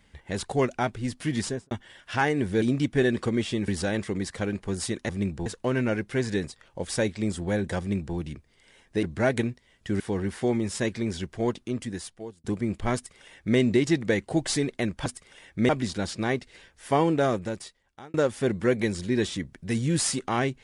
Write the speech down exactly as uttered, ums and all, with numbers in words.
has called up his predecessor, Hein Verlinden. The Independent Commission resigned from his current position as honorary president of cycling's well-governing body. They bargained to for reform in cycling's report into the sports doping past, mandated by Cookson and past published last night, found out that under Verbruggen's leadership, the U C I